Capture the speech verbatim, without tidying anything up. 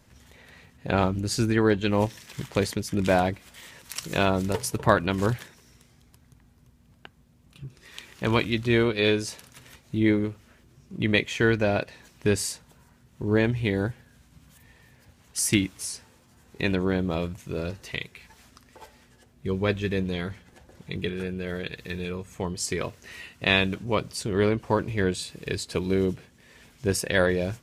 Um, this is the original, replacements in the bag. Um, that's the part number. And what you do is you you make sure that this rim here seats in the rim of the tank. You'll wedge it in there and get it in there, and it'll form a seal. And what's really important here is, is to lube this area